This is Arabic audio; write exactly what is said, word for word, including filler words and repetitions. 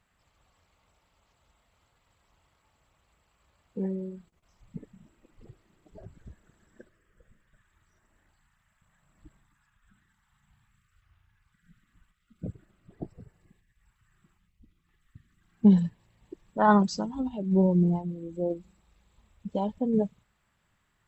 إمم. لا أنا بصراحة باحبهم يعني لذاذ. أنتِ عارفة إن